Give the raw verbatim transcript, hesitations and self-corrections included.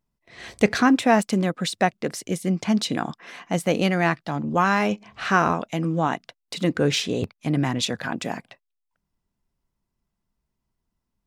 The contrast in their perspectives is intentional as they interact on why, how, and what to negotiate in a manager contract.